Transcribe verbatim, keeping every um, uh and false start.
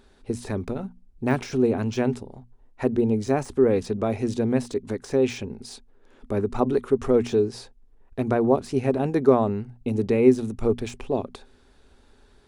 His temper, naturally ungentle, had been exasperated by his domestic vexations, by the public reproaches, and by what he had undergone in the days of the Popish plot.